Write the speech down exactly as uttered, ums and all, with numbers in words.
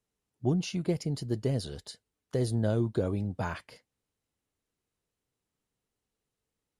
Once you get into the desert, there's no going back.